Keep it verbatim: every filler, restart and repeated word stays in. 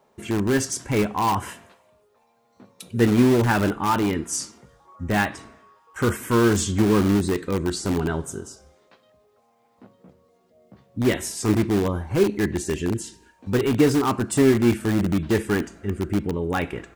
if your risks pay off, then you will have an audience that prefers your music over someone else's. Yes, some people will hate your decisions, but it gives an opportunity for you to be different and for people to like it.